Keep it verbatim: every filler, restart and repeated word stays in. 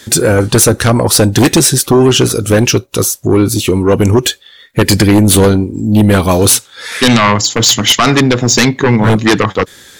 Und, äh, deshalb kam auch sein drittes historisches Adventure, das wohl sich um Robin Hood hätte drehen sollen, nie mehr raus. Genau, es verschwand in der Versenkung und wird auch dort